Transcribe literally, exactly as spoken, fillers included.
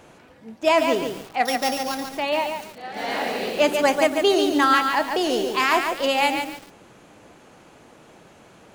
Devi. Everybody want to say it? Devi. It's with a V, not a B, as in